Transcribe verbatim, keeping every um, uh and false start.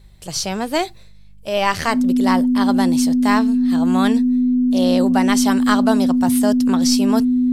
לשם הזה. האחת בגלל ארבע נשותיו, הרמון. הוא בנה שם ארבע מרפסות מרשימות.